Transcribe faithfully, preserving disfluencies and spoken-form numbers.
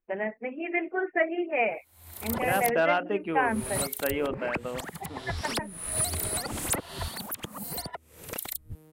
गलत नहीं, बिल्कुल सही है। आप डराते क्यों? सही होता है तो